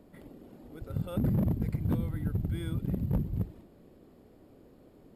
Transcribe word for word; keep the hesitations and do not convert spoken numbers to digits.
with a hook that can go over your boot.